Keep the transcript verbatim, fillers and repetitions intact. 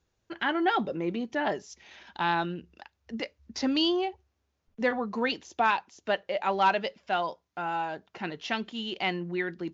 I don't know, but maybe it does. Um, th- to me, there were great spots, but it, a lot of it felt uh, kind of chunky and weirdly